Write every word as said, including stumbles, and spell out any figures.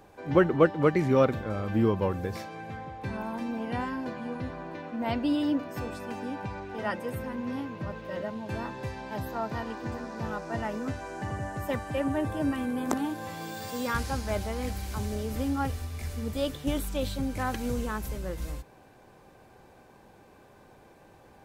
What what what is your uh, view about this? uh, मेरा view, मैं भी यही सोचती थी कि राजस्थान में बहुत गर्म होगा, ऐसा होगा, लेकिन जब यहाँ पर आई हूँ सितंबर के महीने में, तो यहाँ का वेदर इज अमेजिंग और मुझे एक हिल स्टेशन का व्यू यहाँ से मिल रहा है।